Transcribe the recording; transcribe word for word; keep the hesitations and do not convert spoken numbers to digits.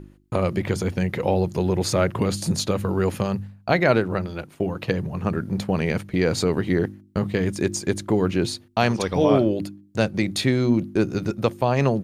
uh, because I think all of the little side quests and stuff are real fun. I got it running at four K, one hundred twenty F P S over here. Okay, it's it's it's gorgeous. I'm like told that the two the, the, the final